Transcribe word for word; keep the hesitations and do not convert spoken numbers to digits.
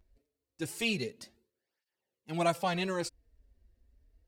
defeat it. And what I find interesting